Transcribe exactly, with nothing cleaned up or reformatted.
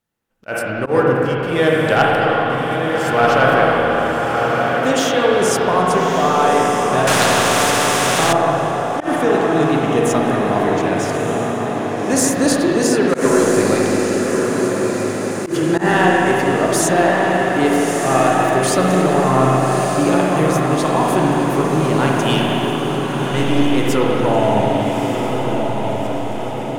That's nordvpn dot com slash I This show is sponsored by BetterHelp. Um, you ever feel like you really need to get something off your chest? This this this is a, like a real thing. Like, if you're mad, if you're upset, if uh, if there's something going on, the, uh, there's there's often for me an idea. Maybe it's a wrong.